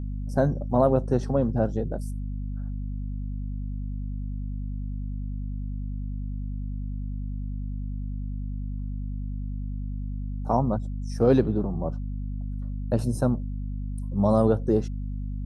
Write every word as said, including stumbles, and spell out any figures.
Sen Manavgat'ta yaşamayı mı tercih edersin? Tamam da şöyle bir durum var. Ya şimdi sen Manavgat'ta yaşıyorsun.